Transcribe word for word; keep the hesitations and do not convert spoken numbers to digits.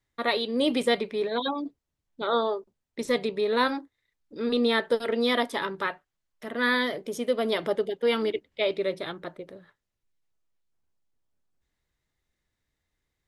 Cara ini bisa dibilang, oh, bisa dibilang miniaturnya Raja Ampat. Karena di situ banyak batu-batu yang mirip kayak di Raja Ampat itu.